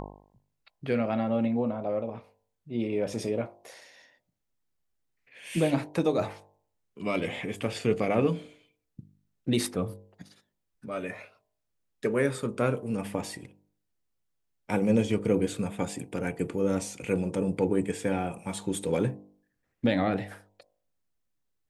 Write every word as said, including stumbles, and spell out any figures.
Yo no he ganado ninguna, la verdad. Y así seguirá. Venga, te toca. Vale, ¿estás preparado? Listo. Vale, te voy a soltar una fácil. Al menos yo creo que es una fácil para que puedas remontar un poco y que sea más justo, ¿vale? Venga, vale.